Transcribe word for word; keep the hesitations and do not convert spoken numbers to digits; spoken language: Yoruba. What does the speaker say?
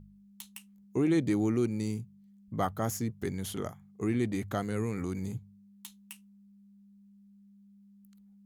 Orílẹ̀-èdè wo ló ní Bakassi Peninsula? Orílẹ̀-èdè Cameroon ló ní.